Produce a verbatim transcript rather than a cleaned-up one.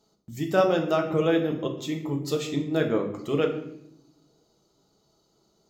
Witamy na kolejnym odcinku Coś Innego, które